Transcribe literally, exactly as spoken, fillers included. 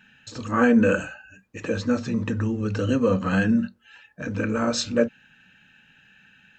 Rhine. It has nothing to do with the river Rhine. And the last letter